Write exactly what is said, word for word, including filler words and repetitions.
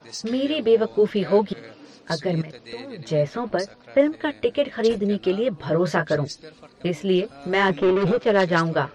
मेरी बेवकूफ़ी होगी अगर मैं तुम जैसों पर फिल्म का टिकट खरीदने के लिए भरोसा करूं। इसलिए मैं अकेले ही चला जाऊंगा।